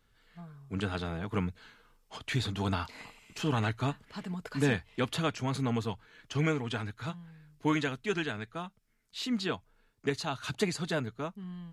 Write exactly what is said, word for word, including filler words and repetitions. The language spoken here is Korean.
운전하잖아요. 그러면 어, 뒤에서 누가 나 추돌 안 할까? 받으면 어떡하지? 네, 옆차가 중앙선 넘어서 정면으로 오지 않을까? 음. 보행자가 뛰어들지 않을까? 심지어 내 차가 갑자기 서지 않을까? 음.